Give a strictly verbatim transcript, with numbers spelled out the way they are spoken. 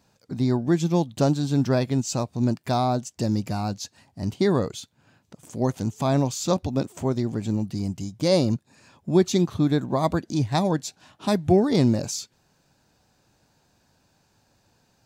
the original Dungeons and Dragons supplement Gods, Demigods, and Heroes, the fourth and final supplement for the original D and D game, which included Robert E. Howard's Hyborian myths.